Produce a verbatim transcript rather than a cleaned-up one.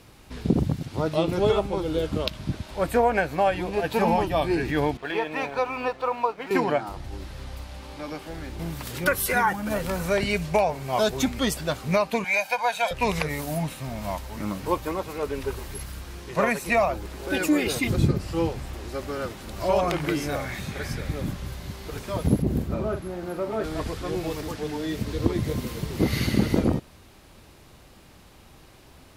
А твоя фамілія яка? Оцього не знаю, а цього як же його, блін. Я тобі кажу, не тормози. Мітюра. Надо фамілію. Та сядь, мене заїбав, нахуй. Та чіпись, нахуй. Натур, я тебе зараз теж усну, нахуй. Хлопці, у нас вже один без руки. Присядь. Ти чуєш? Що? Заберемо. Що тобі? Присядь. Присядь. Давай не забрати, а постанову не будемо їх керуйки.